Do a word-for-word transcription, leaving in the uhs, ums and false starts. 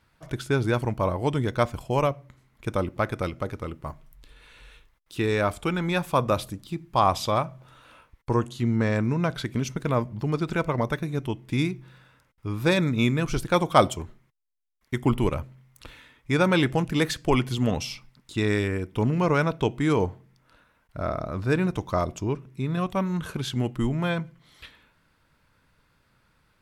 εξαιτίας διάφορων παραγόντων για κάθε χώρα κτλ. κτλ, κτλ. Και αυτό είναι μια φανταστική πάσα προκειμένου να ξεκινήσουμε και να δούμε δύο-τρία πραγματάκια για το τι δεν είναι ουσιαστικά το culture, η κουλτούρα. Είδαμε λοιπόν τη λέξη πολιτισμός και το νούμερο ένα το οποίο α, δεν είναι το culture είναι όταν χρησιμοποιούμε